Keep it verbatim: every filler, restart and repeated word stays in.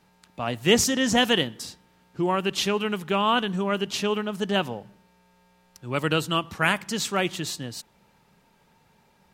By this it is evident who are the children of God and who are the children of the devil. Whoever does not practice righteousness